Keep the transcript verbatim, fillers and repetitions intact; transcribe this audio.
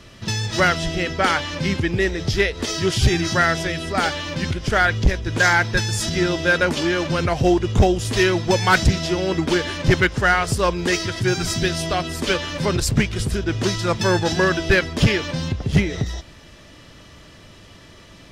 Rhymes you can't buy, even in a jet. Your shitty rhymes ain't fly. You can try to can't deny that the skill that I will when I hold the cold steel with my D J on the wheel. Give a crowd something they can feel the spit start to spill. From the speakers to the bleachers, I've heard a murder, death, kill. Yeah.